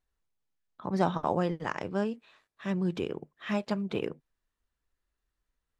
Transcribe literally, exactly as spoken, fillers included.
Không bao giờ họ quay lại với hai mươi triệu, hai trăm triệu.